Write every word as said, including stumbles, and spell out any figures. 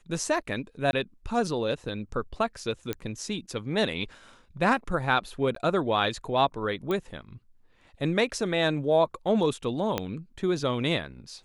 The second, that it puzzleth and perplexeth the conceits of many, that perhaps would otherwise cooperate with him, and makes a man walk almost alone to his own ends.